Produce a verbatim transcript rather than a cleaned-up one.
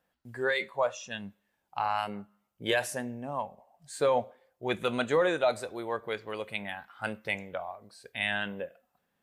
Great question. Um, yes and no. So with the majority of the dogs that we work with, we're looking at hunting dogs. And